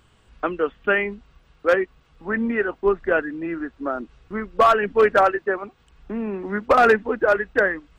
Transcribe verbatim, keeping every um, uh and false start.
I'm just saying, right? We need a Coast Guard in Nevis, man. We're balling for it all the time. Mm, we're balling for it all the time.